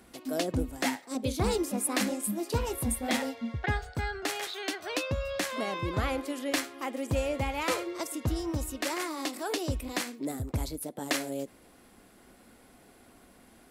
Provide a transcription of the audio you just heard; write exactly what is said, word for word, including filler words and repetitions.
Такое бывает. Обижаемся сами, случается с нами. Просто мы живые. Мы обнимаем чужих, а друзей удаляем. А в сети не себя, роли играем. Нам кажется порой